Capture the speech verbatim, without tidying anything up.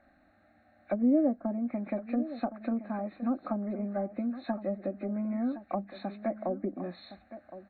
A video recording can capture subtle ties not conveyed in writing, such as the demeanor of the suspect or witness.